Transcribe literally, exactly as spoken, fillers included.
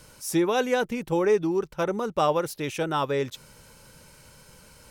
સેવાલિયાથી થોડે દૂર thermal power station આવેલ છે.